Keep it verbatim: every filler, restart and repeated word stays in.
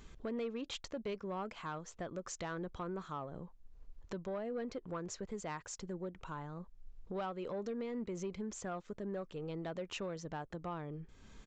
When they reached the big log house that looks down upon the hollow, the boy went at once with his axe to the woodpile, while the older man busied himself with the milking and other chores about the barn.